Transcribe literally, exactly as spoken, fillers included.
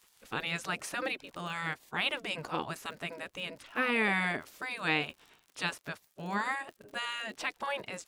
funny is, like, so many people are afraid of being caught with something that the entire freeway just before the checkpoint is